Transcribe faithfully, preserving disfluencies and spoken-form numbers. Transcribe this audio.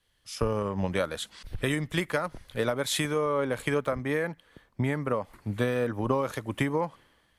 mundiales. Ello implica el haber sido elegido también miembro del Buró Ejecutivo